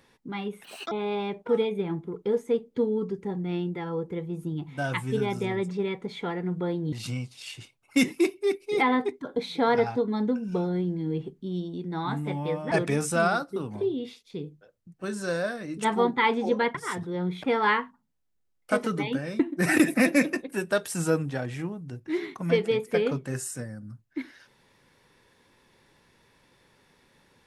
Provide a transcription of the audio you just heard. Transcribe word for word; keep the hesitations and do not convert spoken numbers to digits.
Mas, é, por exemplo, eu sei tudo também da outra vizinha. Da A vida filha dos dela outros. direto chora no banheiro. Gente. Ela to- chora Ah, tomando banho e, e, nossa, é no... É pesado, muito pesado. triste. Pois é. E Dá tipo, vontade de poxa, bater. É um lá. tá Você tá tudo bem? bem? Você tá precisando de ajuda? Como é que, que tá C V C? acontecendo?